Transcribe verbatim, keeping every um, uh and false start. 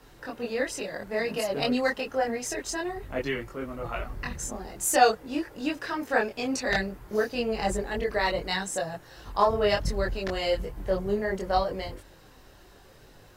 Couple years here. Very good. And you work at Glenn Research Center? I do, in Cleveland, Ohio. Excellent. So you, you've come from intern, working as an undergrad at NASA, all the way up to working with the Lunar Development.